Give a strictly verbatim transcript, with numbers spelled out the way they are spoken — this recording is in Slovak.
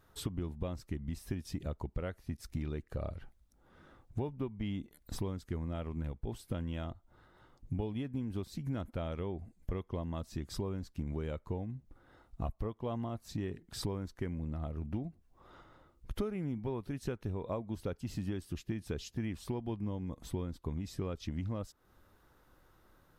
Pôsobil v Banskej Bystrici ako praktický lekár. V období Slovenského národného povstania bol jedným zo signatárov proklamácie k slovenským vojakom a proklamácie k slovenskému národu, ktorými bolo tridsiateho augusta tisícdeväťstoštyridsaťštyri v Slobodnom slovenskom vysielači vyhlásené